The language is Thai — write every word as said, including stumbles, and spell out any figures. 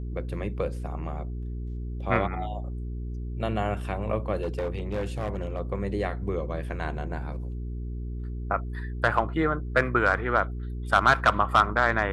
แบบจะไม่เปิดซ้ำอะครับเพอืราะว่ามานานๆครั้งเรากว่อนจะเจอเพลงที่เราชอบอันหนึ่งเราก็ไม่ได้อยากเบื่อไปขนาดนั้นนะครับผม ครับแต่ของพี่มันเป็นเบื่อที่แบบสามารถกลับมาฟังได้ใน